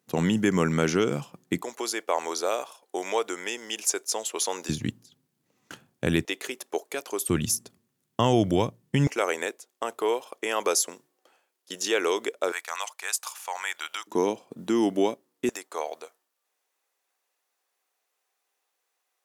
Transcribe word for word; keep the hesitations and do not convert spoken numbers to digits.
en mi bémol majeur et composée par Mozart au mois de mai mille sept cent soixante-dix-huit. Elle est écrite pour quatre solistes, un hautbois, une clarinette, un cor et un basson, qui dialoguent avec un orchestre formé de deux corps, deux hautbois et des cordes.